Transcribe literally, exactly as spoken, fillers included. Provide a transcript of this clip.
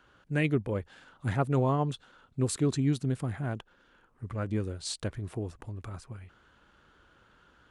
"Nay, good boy, I have no arms, nor skill to use them if I had," replied the other, stepping forth upon the pathway.